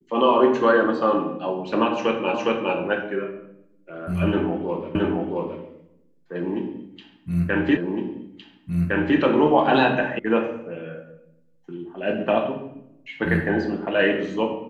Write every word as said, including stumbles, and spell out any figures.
فانا قريت شويه مثلا او سمعت شويه مع شويه معلومات كده آه، عن امم. الموضوع ده عن الموضوع ده فاهمني. امم. كان في فاهمني امم. كان في تجربه قالها الدحيح كده في في الحلقات بتاعته. مش فاكر كان اسم الحلقه ايه بالظبط.